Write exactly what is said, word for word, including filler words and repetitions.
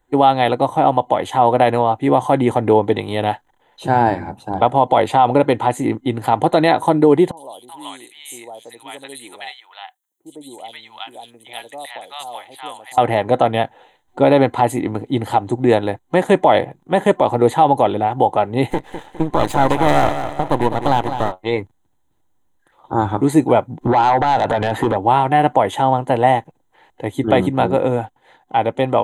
พี่ว่าไงแล้วก็ค่อยเอามาปล่อยเช่าก็ได้นะว่าพี่ว่าข้อดีคอนโดมันเป็นอย่างเงี้ยนะใช่ครับใช่แล้วพอปล่อยเช่ามันก็จะเป็น passive income เพราะตอนเนี้ยคอนโดที่ทองหล่อที่พี่ซื้อไว้ตอนนี้พี่ก็ไม่ได้อยู่ละพี่ไปอยู่อันอีกอันหนึ่งแทนแล้วก็ปล่อยเช่าให้เพื่อนมาเช่าแทนก็ตอนเนี้ยก็ได้เป็น passive income ทุกเดือนเลยไม่เคยปล่อยไม่เคยปล่อยคอนโดเช่ามาก่อนเลยนะบอกก่อนนี่เพิ่งปล่อยเช่าได้แค่ตั้งแต่เดือนมกราคมเองอ่าครับรู้สึกแบบว้าวมากอะตอนเนี้ยคือแบบว้าวน่าจะปล่อยเช่ามาตั้งแต่แรกแต่คิดไปคิดมาก็เอออาจจะเป็นแบบ